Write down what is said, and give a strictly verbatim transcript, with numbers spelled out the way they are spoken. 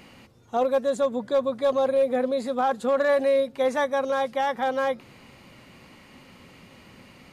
और कहते सब भूखे भूखे मर रहे, गर्मी से बाहर छोड़ रहे नहीं, कैसा करना है, क्या खाना है।